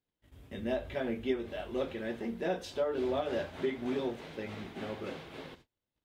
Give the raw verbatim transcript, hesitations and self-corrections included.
And that kind of gave it that look, and I think that started a lot of that big wheel thing, you know, but